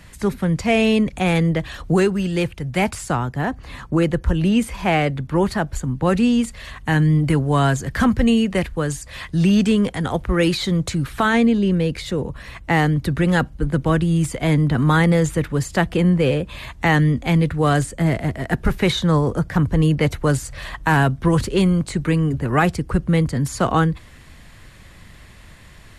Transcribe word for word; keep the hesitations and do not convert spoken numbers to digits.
Stilfontein, and where we left that saga, where the police had brought up some bodies. Um, there was a company that was leading an operation to finally make sure um, to bring up the bodies and miners that were stuck in there. Um, and it was a, a professional company that was uh, brought in to bring the right equipment and so on.